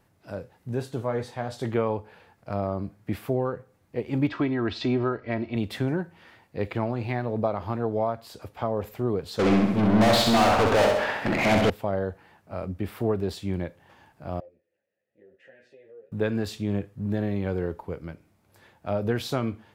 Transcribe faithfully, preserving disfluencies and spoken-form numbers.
Uh, this device has to go um, before, in between your receiver and any tuner. It can only handle about one hundred watts of power through it, so you, you must not hook up an amplifier uh, before this unit. Uh, your transceiver, then this unit, then any other equipment. Uh, there's some